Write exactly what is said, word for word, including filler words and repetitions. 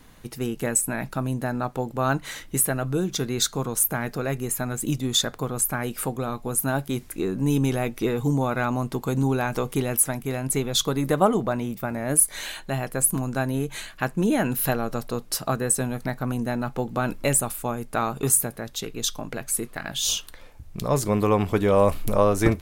itt végeznek a mindennapokban, hiszen a bölcsödés korosztálytól egészen az idősebb korosztályig foglalkoznak. Itt némileg humorral mondtuk, hogy nullától kilencvenkilenc éves korig, de valóban így van ez, lehet ezt mondani. Hát milyen feladatot ad ez önöknek a mindennapokban, ez a fajta összetettség és komplexitás? Azt gondolom, hogy a, az